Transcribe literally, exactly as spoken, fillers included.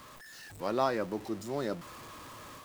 Voilà, il y a beaucoup de vent, il y a